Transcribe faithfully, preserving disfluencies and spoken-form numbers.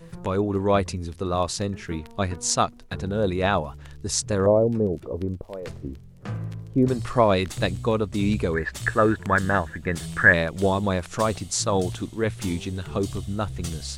By all the writings of the last century, I had sucked at an early hour the sterile milk of impiety. Human pride, that god of the egoist, closed my mouth against prayer, while my affrighted soul took refuge in the hope of nothingness.